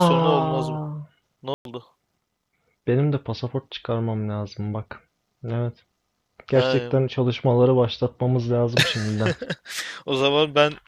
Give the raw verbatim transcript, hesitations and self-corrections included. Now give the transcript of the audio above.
Sonu olmaz mı? Ne oldu? Benim de pasaport çıkarmam lazım bak. Evet. Ha, Gerçekten çalışmaları başlatmamız lazım şimdiden. o zaman ben